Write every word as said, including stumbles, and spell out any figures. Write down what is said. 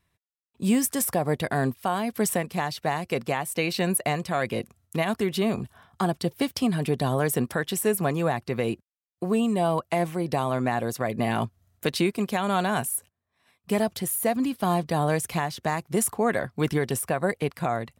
Use Discover to earn five percent cash back at gas stations and Target, now through June, on up to fifteen hundred dollars in purchases when you activate. We know every dollar matters right now, but you can count on us. Get up to seventy-five dollars cash back this quarter with your Discover It card.